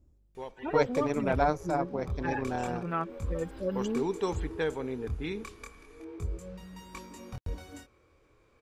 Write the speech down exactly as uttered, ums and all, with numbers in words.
Puedes tener una lanza, puedes tener una... ώστε ούτε ο φυτεύων είναι τι.